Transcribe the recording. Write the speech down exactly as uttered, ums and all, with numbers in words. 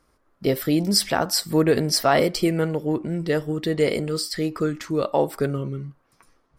Der Friedensplatz wurde in zwei Themenrouten der Route der Industriekultur aufgenommen.